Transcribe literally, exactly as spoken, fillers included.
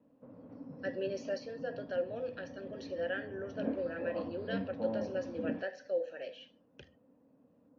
Administracions de tot el món estan considerant l'ús del programari lliure per totes les llibertats que ofereix.